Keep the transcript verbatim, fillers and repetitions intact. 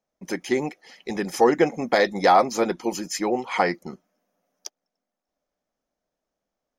konnte King in den folgenden beiden Jahren seine Position halten.